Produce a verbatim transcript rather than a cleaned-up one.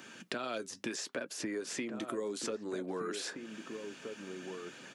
Todd's dyspepsia seemed to grow suddenly worse.